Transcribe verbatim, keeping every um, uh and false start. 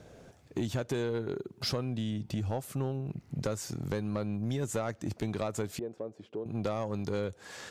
Ich hatte schon die die Hoffnung, dass wenn man mir sagt, ich bin gerade seit vierundzwanzig Stunden da und äh,